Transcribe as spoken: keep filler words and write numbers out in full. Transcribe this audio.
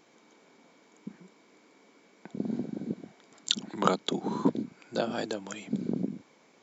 Братух, давай домой.